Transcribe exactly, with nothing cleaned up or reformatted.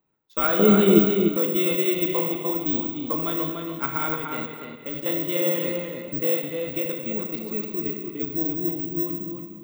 so a yehi to jeereji bammukoɗi to mani a hawete e janjeere nde geɗe ɓurɗe certude e gonguji joɗi